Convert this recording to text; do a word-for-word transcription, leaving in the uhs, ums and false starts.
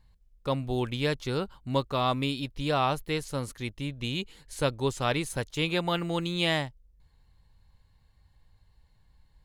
Cambodia च मकामी इतिहास ते संस्कृति दी सग्गोसारी सच्चें गै मनमोह्‌नी ऐ।